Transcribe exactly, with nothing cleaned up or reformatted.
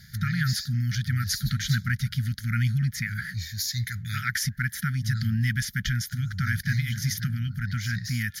V Taliansku môžete mať skutočné preteky v otvorených uliciach. A ak si predstavíte to nebezpečenstvo, ktoré vtedy existovalo, pretože tie